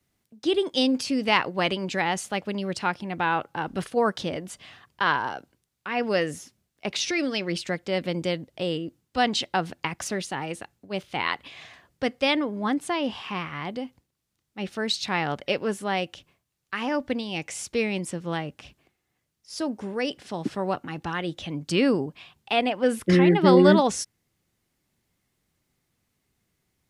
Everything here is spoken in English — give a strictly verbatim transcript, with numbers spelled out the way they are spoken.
getting into that wedding dress, like when you were talking about uh, before kids, uh, I was extremely restrictive and did a bunch of exercise with that. But then once I had my first child, it was like eye-opening experience of like, so grateful for what my body can do. And it was kind mm-hmm. of a little